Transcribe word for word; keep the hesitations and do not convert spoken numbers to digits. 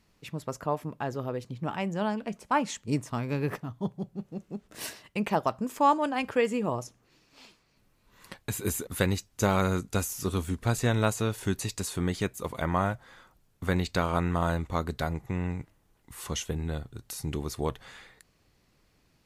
ich muss was kaufen, also habe ich nicht nur ein, sondern gleich zwei Spielzeuge gekauft. In Karottenform und ein Crazy Horse. Es ist, wenn ich da das Revue passieren lasse, fühlt sich das für mich jetzt auf einmal, wenn ich daran mal ein paar Gedanken verschwinde, das ist ein doofes Wort,